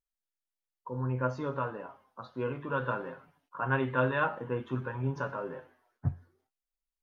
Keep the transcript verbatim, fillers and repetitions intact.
Komunikazio taldea, azpiegitura taldea, janari taldea eta itzulpengintza taldea.